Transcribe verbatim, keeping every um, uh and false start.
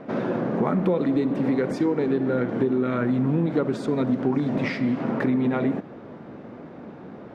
Quanto all'identificazione del, del, in un'unica persona di politici criminali